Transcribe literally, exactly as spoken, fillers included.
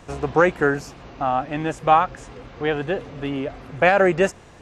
The breakers uh, in this box. We have the, the battery disc